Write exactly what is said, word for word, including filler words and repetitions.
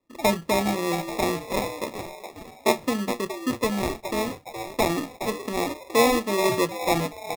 a general concept. Second, the supernatural sense, supernatural word of sense.